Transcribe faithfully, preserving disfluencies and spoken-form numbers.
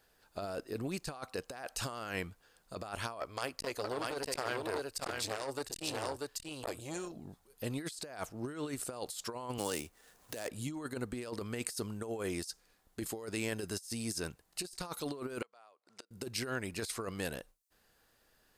Uh, and we talked at that time about how it might take a little bit of time to, to, to gel the team. Gel the team. But you and your staff really felt strongly that you were going to be able to make some noise before the end of the season. Just talk a little bit about the, the journey just for a minute.